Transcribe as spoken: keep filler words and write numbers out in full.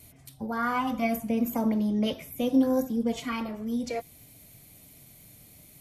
why there's been so many mixed signals. You were trying to read your